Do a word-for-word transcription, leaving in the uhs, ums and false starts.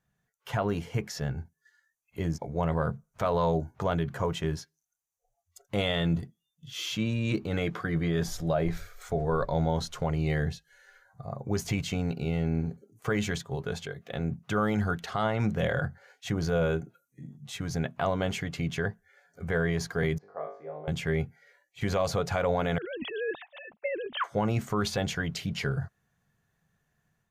Kelly Hickson is one of our fellow blended coaches. And she, in a previous life for almost twenty years, uh, was teaching in Fraser School District. And during her time there, she was a she was an elementary teacher, various grades across the elementary. She was also a Title one inter- twenty-first century teacher.